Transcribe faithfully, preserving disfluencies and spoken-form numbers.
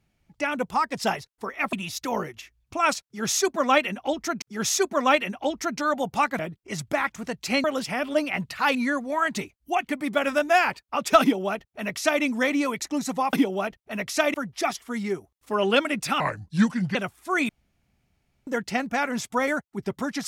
down to pocket size for F D storage. Plus, your super light and ultra your super light and ultra durable pocket head is backed with a ten-year handling and ten-year warranty. What could be better than that? I'll tell you what, an exciting radio exclusive offer. You what? An exciting for just for you. For a limited time, you can get a free their ten pattern sprayer with the purchase